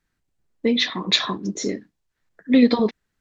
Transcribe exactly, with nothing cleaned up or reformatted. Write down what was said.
非常常见。绿豆